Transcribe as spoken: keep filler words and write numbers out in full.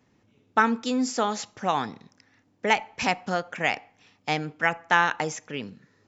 Pumpkin Sauce Prawn black pepper crab and prata ice cream